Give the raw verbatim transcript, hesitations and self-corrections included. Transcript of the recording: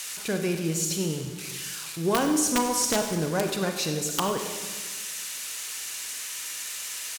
Travidius team. One small step in the right direction is all it